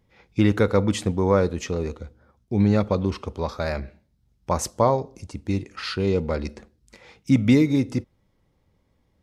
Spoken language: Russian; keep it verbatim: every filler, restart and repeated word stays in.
Или, как обычно бывает у человека, у меня подушка плохая. Поспал, и теперь шея болит. И бегает